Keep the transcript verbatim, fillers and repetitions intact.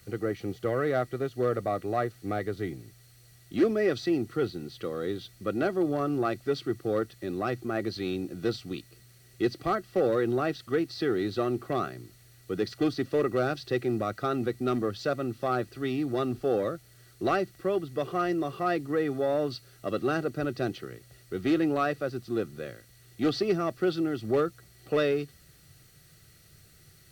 Integration story after this word about Life magazine. You may have seen prison stories, but never one like this report in Life magazine this week. It's part four in Life's great series on crime, with exclusive photographs taken by convict number seven five three one four. Life probes behind the high gray walls of Atlanta Penitentiary, revealing life as it's lived there. You'll see how prisoners work, play,